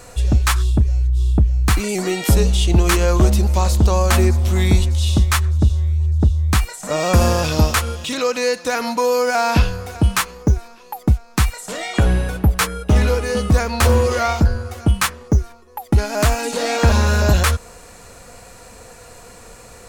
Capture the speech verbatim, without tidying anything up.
Even say she know yeah waiting pastor they preach. Ah, kilo de tambora, kilo de tambora, yeah yeah.